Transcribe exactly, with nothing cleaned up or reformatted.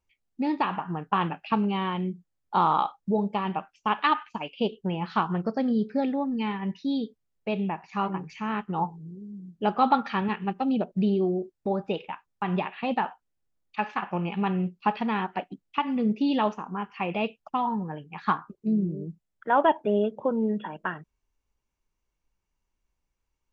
เนื่องจากแบบเหมือนปานแบบทำงานเอ่อวงการแบบสตาร์ทอัพสายเทคเนี้ยค่ะมันก็จะมีเพื่อนร่วมงานที่เป็นแบบชาวต่างชาติเนาะอืมแล้วก็บางครั้งอ่ะมันต้องมีแบบดีลโปรเจกต์อ่ะปันอยากให้แบบทักษะตรงเนี้ยมันพัฒนาไปอีกขั้นหนึ่งที่เราสามารถใช้ได้คล่องอะไรอย่างเงี้ยค่ะอือืมมแล้วแบบนี้คุณสายป่าน